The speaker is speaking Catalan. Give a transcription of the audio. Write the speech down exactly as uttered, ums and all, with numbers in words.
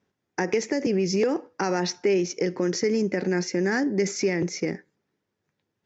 Aquesta divisió abasteix el Consell Internacional de Ciència.